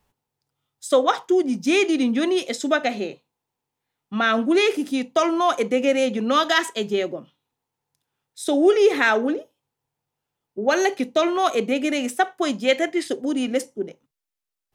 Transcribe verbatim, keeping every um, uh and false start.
so waktuuji jeeɗiɗi njoni e subaka he ma nguleeki ki tolno e degereeji nogas e jeegom so wuli haa wuli walla ki tolno e degereeji sappo e jeetati so ɓuri lesɗude